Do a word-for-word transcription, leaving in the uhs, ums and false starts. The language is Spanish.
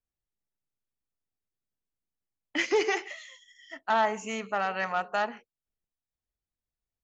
Ay, sí, para rematar.